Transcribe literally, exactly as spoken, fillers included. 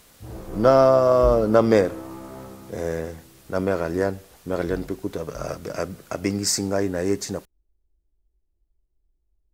na na mère eh na mère Aliane mère Aliane pe kuta abengi singai na yeti na